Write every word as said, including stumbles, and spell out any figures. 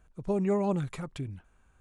"Upon your honour, Captain."